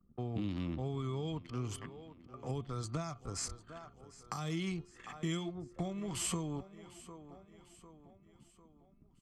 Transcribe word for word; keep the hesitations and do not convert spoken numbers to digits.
ou, uhum. ou em outros, outras datas, aí eu, como sou